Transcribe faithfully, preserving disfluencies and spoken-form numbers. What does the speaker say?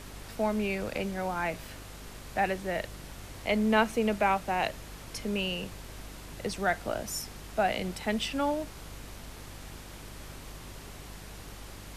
form you in your life. That is it. And nothing about that, to me, is reckless. But intentional,